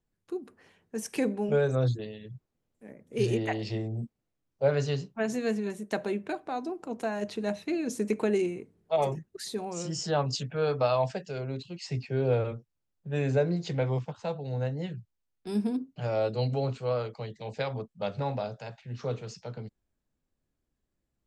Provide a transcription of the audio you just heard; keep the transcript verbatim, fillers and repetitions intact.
Poup. Parce que bon. Ouais, non, j'ai, Ouais. Et et t'as- j'ai, j'ai une- Ouais, vas-y, vas-y. vas-y, vas-y, vas-y. T'as pas eu peur, pardon, quand t'as- tu l'as fait? C'était quoi les tes Ah, émotions euh si, si, un petit peu. Bah, en fait, euh, le truc, c'est que euh, des amis qui m'avaient offert ça pour mon anniv. Mhm. Euh, donc bon, tu vois, quand ils te l'ont offert, bon, maintenant, bah, t'as plus le choix, tu vois, c'est pas comme